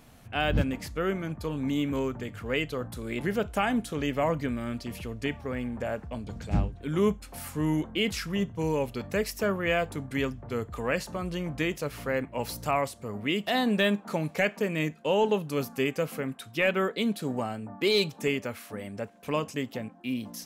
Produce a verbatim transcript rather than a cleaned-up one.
Add an experimental Mimo decorator to it with a time to live argument if you're deploying that on the cloud. Loop through each repo of the text area to build the corresponding data frame of stars per week, and then concatenate all of those data frames together into one big data frame that Plotly can eat.